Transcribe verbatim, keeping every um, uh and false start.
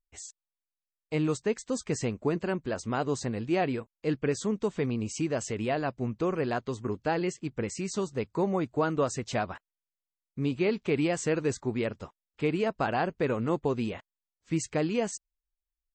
En los textos que se encuentran plasmados en el diario, el presunto feminicida serial apuntó relatos brutales y precisos de cómo y cuándo acechaba. Miguel quería ser descubierto. Quería parar pero no podía. Fiscalías